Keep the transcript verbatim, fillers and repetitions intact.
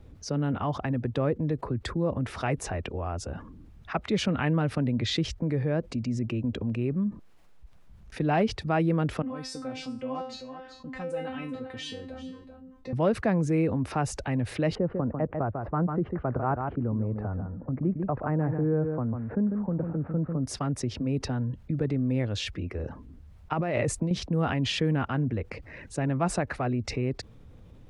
sondern auch eine bedeutende Kultur- und Freizeitoase. Habt ihr schon einmal von den Geschichten gehört, die diese Gegend umgeben? Vielleicht war jemand von euch sogar schon dort und kann seine Eindrücke schildern. Der Wolfgangsee umfasst eine Fläche von etwa zwanzig Quadratkilometern und liegt auf einer Höhe von fünfhundertfünfundzwanzig Metern über dem Meeresspiegel. Aber er ist nicht nur ein schöner Anblick. Seine Wasserqualität